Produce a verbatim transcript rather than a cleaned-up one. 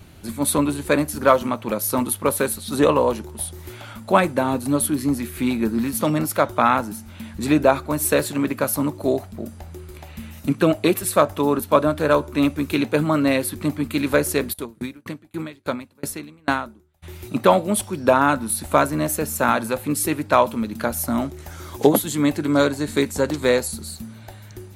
em função dos diferentes graus de maturação dos processos fisiológicos. Com a idade, os nossos rins e fígado eles estão menos capazes de lidar com o excesso de medicação no corpo. Então, esses fatores podem alterar o tempo em que ele permanece, o tempo em que ele vai ser absorvido, o tempo em que o medicamento vai ser eliminado. Então, alguns cuidados se fazem necessários a fim de se evitar a automedicação ou o surgimento de maiores efeitos adversos.